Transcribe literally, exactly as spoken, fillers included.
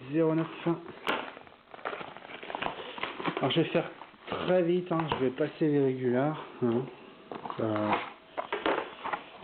zéro neuf. Alors je vais faire très vite, hein. Je vais passer les régulars. Hein. Euh,